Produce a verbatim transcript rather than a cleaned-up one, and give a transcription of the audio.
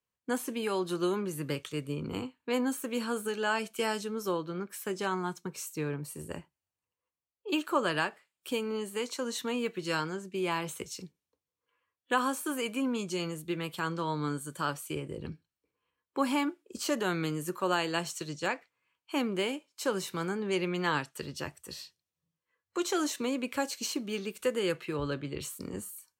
nasıl bir yolculuğun bizi beklediğini ve nasıl bir hazırlığa ihtiyacımız olduğunu kısaca anlatmak istiyorum size. İlk olarak kendinize çalışmayı yapacağınız bir yer seçin. Rahatsız edilmeyeceğiniz bir mekanda olmanızı tavsiye ederim. Bu hem içe dönmenizi kolaylaştıracak hem de çalışmanın verimini arttıracaktır. Bu çalışmayı birkaç kişi birlikte de yapıyor olabilirsiniz.